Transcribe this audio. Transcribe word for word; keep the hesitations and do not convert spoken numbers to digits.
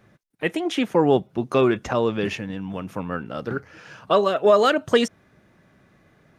I think G four will, will go to television in one form or another. A lot, well, a lot of places